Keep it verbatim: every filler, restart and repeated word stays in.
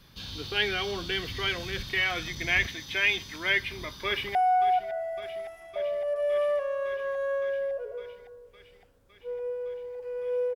The thing that I want to demonstrate on this cow is you can actually change direction by pushing it, pushing it, pushing it, pushing it, pushing it, pushing it, pushing it, pushing it, pushing it, pushing it, pushing it.